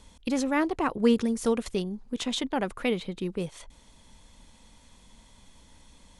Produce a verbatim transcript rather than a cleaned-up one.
It is a roundabout wheedling sort of thing which I should not have credited you with.